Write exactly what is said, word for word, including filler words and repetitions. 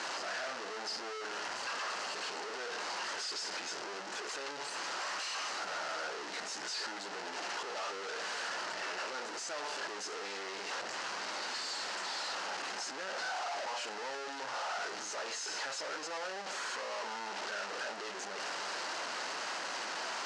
I have the Linz board. If you with it, it's just a piece of wood that fits in. Uh, you can see the screws have been pulled out of it. And the lens itself is a, you can see that, Bosch and Rome Zeiss Kessar design from, and the pen date is nineteen